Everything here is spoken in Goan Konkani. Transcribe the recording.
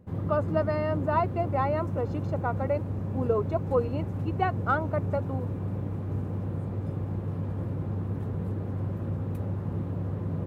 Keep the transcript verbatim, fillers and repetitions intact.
कसलो व्यायाम जाय ते व्यायाम प्रशिक्षका कडेन उलोवचे पयलींच कित्याक आंग काडटा तूं?